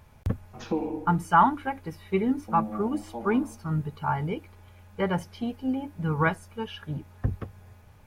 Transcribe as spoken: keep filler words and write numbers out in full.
Am Soundtrack des Films war Bruce Springsteen beteiligt, der das Titellied "The Wrestler" schrieb.